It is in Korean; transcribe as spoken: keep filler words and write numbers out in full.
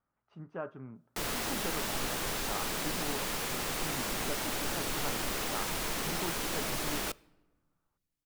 진짜 좀 힘들어 보입니다. 그리고 진짜 똑똑한 사람입니다. 그리고 진짜